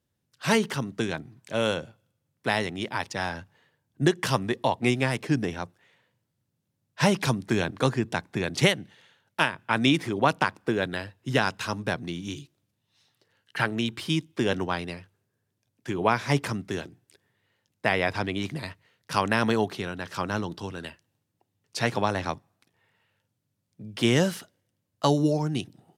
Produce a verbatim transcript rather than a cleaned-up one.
ให้คำเตือนเออแปลอย่างนี้อาจจะนึกคำได้ออกง่ายๆขึ้นเลยครับให้คำเตือนก็คือตักเตือนเช่นอ่ะอันนี้ถือว่าตักเตือนนะอย่าทำแบบนี้อีกครั้งนี้พี่เตือนไว้นะถือว่าให้คำเตือนแต่อย่าทำอย่างนี้อีกนะคราวหน้าไม่โอเคแล้วนะคราวหน้าลงโทษแล้วนะใช้คำว่าอะไรครับ give a warning